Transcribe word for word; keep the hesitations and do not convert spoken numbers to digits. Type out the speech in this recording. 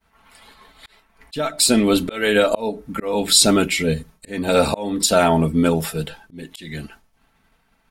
Jackson was buried at Oak Grove Cemetery in her hometown of Milford, Michigan.